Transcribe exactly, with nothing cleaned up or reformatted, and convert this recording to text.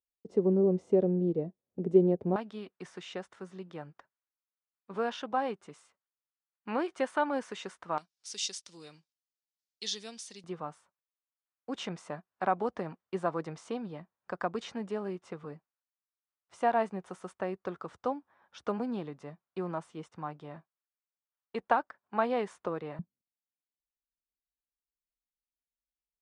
в унылом сером мире, где нет магии и существ из легенд. Вы ошибаетесь. Мы те самые существа, существуем и живем среди вас. Учимся, работаем и заводим семьи, как обычно делаете вы. Вся разница состоит только в том, что мы не люди, и у нас есть магия. Итак, моя история.